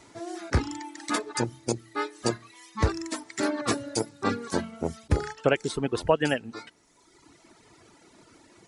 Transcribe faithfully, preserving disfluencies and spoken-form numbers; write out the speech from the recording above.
Rekli su mi, gospodine,